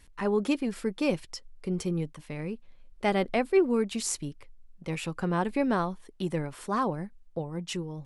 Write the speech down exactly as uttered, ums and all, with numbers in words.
I will give you for gift, continued the fairy, that at every word you speak, there shall come out of your mouth either a flower or a jewel.